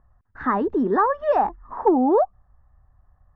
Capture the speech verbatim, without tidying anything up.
海底捞月湖。